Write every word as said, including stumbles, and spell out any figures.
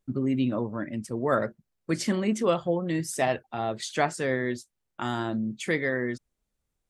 bleeding over into work, which can lead to a whole new set of stressors, um, triggers,